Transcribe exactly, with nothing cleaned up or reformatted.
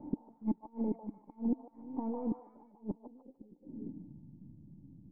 followed